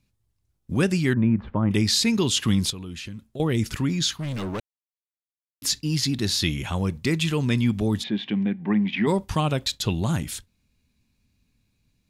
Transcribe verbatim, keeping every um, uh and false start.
Whether your needs find a single-screen solution or a three-screen array, it's easy to see how a digital menu board system that brings your product to life